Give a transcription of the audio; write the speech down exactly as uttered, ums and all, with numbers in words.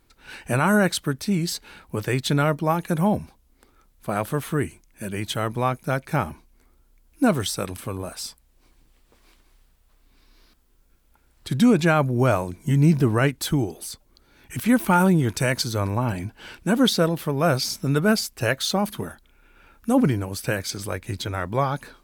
and our expertise with H and R Block at home. File for free at h r block dot com. Never settle for less. To do a job well, you need the right tools. If you're filing your taxes online, never settle for less than the best tax software. Nobody knows taxes like H and R Block.